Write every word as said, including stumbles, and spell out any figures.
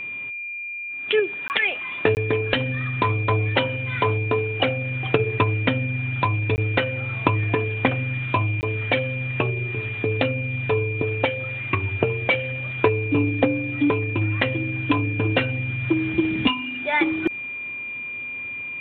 two, three. Done.